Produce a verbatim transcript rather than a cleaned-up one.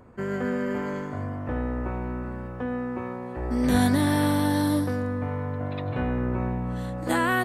Na na